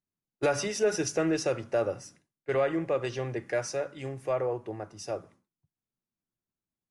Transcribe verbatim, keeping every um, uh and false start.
Las islas están deshabitadas, pero hay un pabellón de caza y un faro automatizado.